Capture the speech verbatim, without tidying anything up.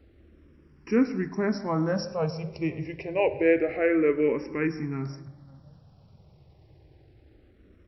Just request for a less spicy plate if you cannot bear the high level of spiciness.